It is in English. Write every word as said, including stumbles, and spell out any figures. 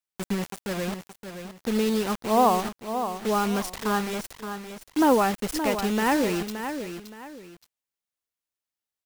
necessary. The meaning of law, one must have it. My wife is getting married.